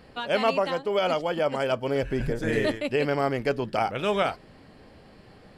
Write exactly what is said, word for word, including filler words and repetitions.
Bacanita. Es más, para que tú veas la guayama y la ponen en speaker. Sí. Dime, mami, ¿en qué tú estás? Verduga.